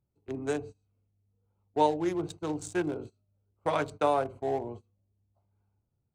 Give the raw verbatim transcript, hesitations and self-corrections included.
in this. While we were still sinners, Christ died for us.